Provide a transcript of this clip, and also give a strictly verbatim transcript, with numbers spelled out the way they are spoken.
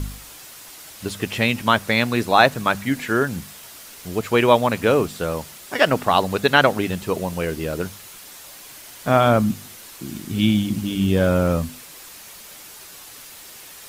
this could change my family's life and my future, and which way do I want to go? So I got no problem with it, and I don't read into it one way or the other. Um, he he uh,